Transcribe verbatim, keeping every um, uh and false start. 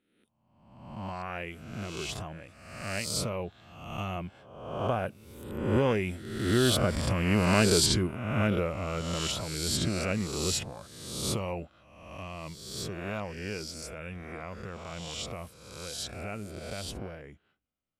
my numbers tell me. All right, so, um, but really, yours might be telling you, and mine does too. Mine uh, numbers tell me this too. Is I need to list more. So, um, so the reality is, is that I need to get out there, buy more stuff, list. Because that is the best way